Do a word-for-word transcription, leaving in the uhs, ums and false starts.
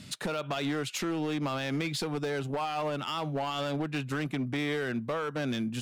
It's cut up by yours truly. My man Meeks over there is wilding. I'm wilding. We're just drinking beer and bourbon and just